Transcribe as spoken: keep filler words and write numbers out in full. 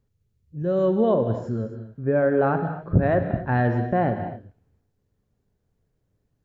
The Wolves were not quite as bad.